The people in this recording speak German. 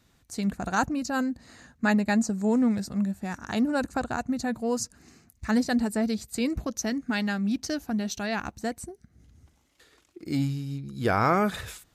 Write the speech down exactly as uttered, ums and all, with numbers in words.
zehn Quadratmetern, meine ganze Wohnung ist ungefähr hundert Quadratmeter groß, kann ich dann tatsächlich zehn Prozent meiner Miete von der Steuer absetzen? Ja,